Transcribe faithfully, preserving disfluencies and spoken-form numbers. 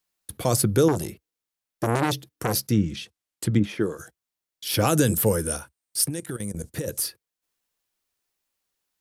possibility, diminished prestige, to be sure. Schadenfreude, snickering in the pits.